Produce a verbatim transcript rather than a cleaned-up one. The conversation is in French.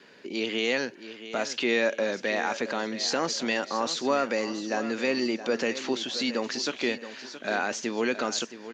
est réelle parce que euh, ben, elle fait quand même du sens, mais en soi, ben, la nouvelle est peut-être fausse aussi. Donc, c'est sûr que euh, à ce niveau-là, quand tu